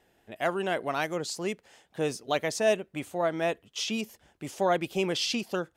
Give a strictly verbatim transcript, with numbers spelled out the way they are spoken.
And every night when I go to sleep, because like I said, before I met Sheath, before I became a sheather,